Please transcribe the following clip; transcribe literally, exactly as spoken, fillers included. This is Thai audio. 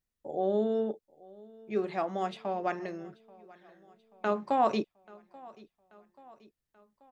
โอ้อยู่แถวมอชอวันหนึ่งแล้วก็อีก